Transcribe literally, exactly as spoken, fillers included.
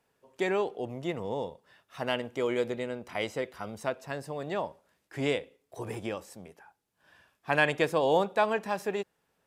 깨를 옮긴 후 하나님께 올려드리는 다윗의 감사 찬송은요, 그의 고백이었습니다. 하나님께서 온 땅을 다스리